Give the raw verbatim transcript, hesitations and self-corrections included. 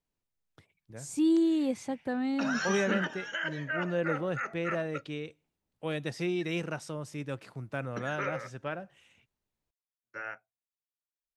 ¿Ya? Sí, exactamente, sí. Obviamente, ninguno de los dos espera de que, obviamente, sí, tenéis razón, sí, tengo que juntarnos, ¿verdad? ¿verdad? Se separan.